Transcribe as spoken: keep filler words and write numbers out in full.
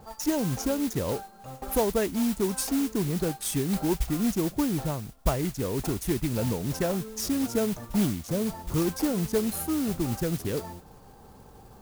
酱香酒。早在一九七九年的全国品酒会上，白酒就确定了浓香、清香、米香和酱香四种香型。